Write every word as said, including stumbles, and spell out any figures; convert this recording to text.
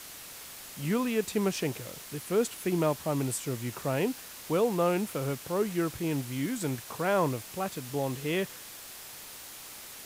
Yulia Tymoshenko, the first female Prime Minister of Ukraine, well known for her pro-European views and crown of plaited blonde hair,